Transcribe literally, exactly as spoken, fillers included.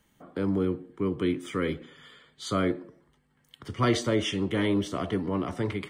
and we'll, we'll beat three. So the PlayStation games that I didn't want, I think